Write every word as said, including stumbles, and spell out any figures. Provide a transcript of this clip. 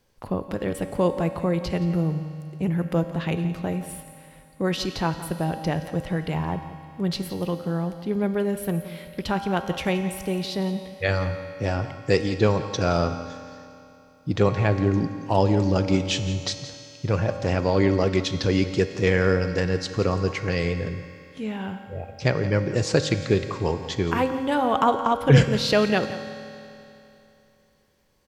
Quote, but there's a quote by Corrie ten Boom in her book, The Hiding Place, where she talks about death with her dad when she's a little girl. Do you remember this? And they're talking about the train station. Yeah, yeah. That you don't, uh, you don't have your all your luggage, and you don't have to have all your luggage until you get there, and then it's put on the train. And yeah, yeah I can't remember. It's such a good quote too. I know. I'll I'll put it in the show note.